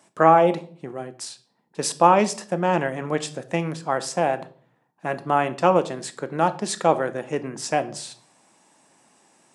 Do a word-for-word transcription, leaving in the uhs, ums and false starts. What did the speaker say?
Pride, he writes, despised the manner in which the things are said, and my intelligence could not discover the hidden sense.